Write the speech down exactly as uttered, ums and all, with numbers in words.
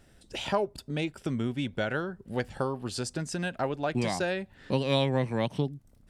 helped make the movie better with her resistance in it, I would like yeah. to say. And Anne resurrection.